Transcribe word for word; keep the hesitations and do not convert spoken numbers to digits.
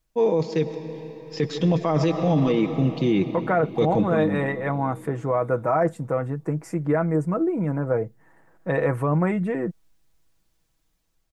Pô, você, você costuma fazer como aí? Com que? Ô, cara, Com como acompanhamento? é, é é uma feijoada diet, então a gente tem que seguir a mesma linha, né, velho? É, é, vamos aí de